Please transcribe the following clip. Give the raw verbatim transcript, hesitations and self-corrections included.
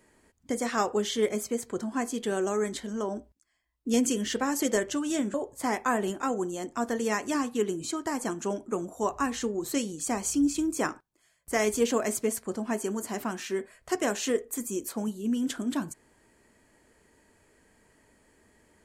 大家好，我是 S B S 普通话记者 Lauren 陈龙。年仅十八岁的周艳柔在二零二五年澳大利亚亚裔领袖大奖中荣获二十五岁以下新星奖。在接受 S B S 普通话节目采访时，他表示自己从移民成长